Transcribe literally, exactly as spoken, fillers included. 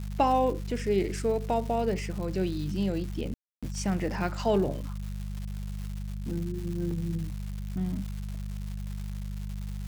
包，就是说包包的时候，就已经有一点向着他靠拢了。嗯嗯。